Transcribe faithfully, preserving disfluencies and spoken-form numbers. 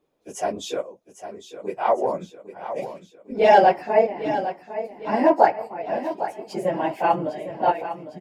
potential, potential without one, without one. Yeah, like I, yeah, like I, I have like quite, I have like witches in my family, like